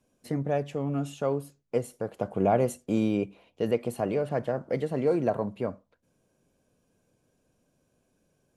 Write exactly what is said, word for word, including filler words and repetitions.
siempre ha hecho unos shows espectaculares y desde que salió, o sea, ya ella salió y la rompió.